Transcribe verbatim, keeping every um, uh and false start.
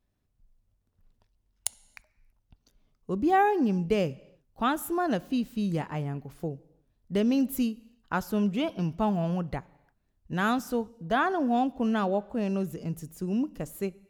Obiara nyim dɛ kwansema na fifi ya ayankofo. Deminti asomdwe mpa hon ho da. Nanso, dan hon kun na wokoe no ze entitumu kese